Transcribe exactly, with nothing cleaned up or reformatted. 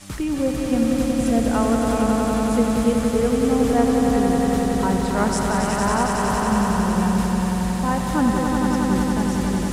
Be with him, said our King, since it will no better be. I trust I have five hundred.